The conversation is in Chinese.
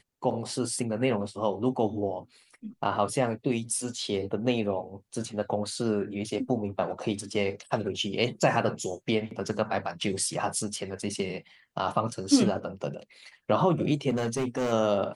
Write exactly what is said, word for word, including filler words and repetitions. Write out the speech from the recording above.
公司新的内容的时候，如果我啊好像对于之前的内容、之前的公式有一些不明白，我可以直接看回去，诶，在它的左边的这个白板就有写它之前的这些啊方程式啊等等的。然后有一天呢，这个